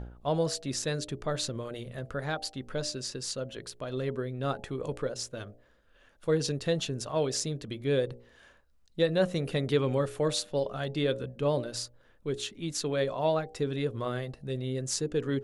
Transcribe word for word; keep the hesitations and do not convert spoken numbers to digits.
almost descends to parsimony, and perhaps depresses his subjects by laboring not to oppress them, for his intentions always seem to be good. Yet nothing can give a more forceful idea of the dullness which eats away all activity of mind than the insipid routine